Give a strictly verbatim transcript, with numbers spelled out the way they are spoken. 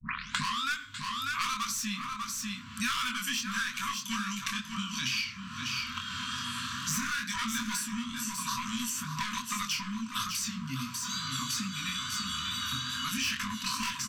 على برسيم على برسيم يعني ما فيش نهاية كلام كله كذب وغش زاد يقول لي مصروف الخروف في الدورة ثلاث شهور خمسين جنيه خمسين جنيه ما فيش الكلام ده خالص.